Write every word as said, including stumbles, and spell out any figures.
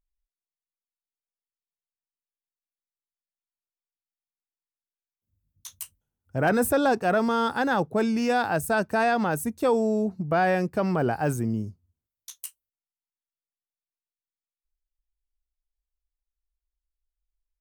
Ranar Sallah ƙarama ana kwalliya a sa kaya masu kyau bayan kammala azumi.